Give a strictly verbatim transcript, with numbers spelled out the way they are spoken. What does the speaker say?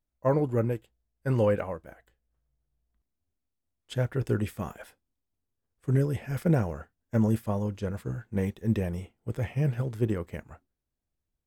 Arnold Rudnick, and Lloyd Auerbach. Chapter thirty-five. For nearly half an hour, Emily followed Jennifer, Nate, and Danny with a handheld video camera.